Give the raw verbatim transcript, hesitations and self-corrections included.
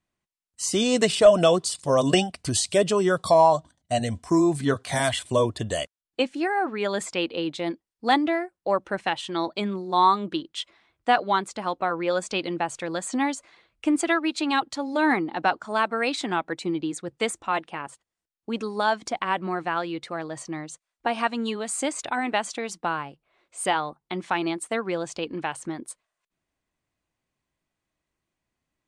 See the show notes for a link to schedule your call and improve your cash flow today. If you're a real estate agent, lender, or professional in Long Beach that wants to help our real estate investor listeners, consider reaching out to learn about collaboration opportunities with this podcast. We'd love to add more value to our listeners by having you assist our investors buy, sell, and finance their real estate investments.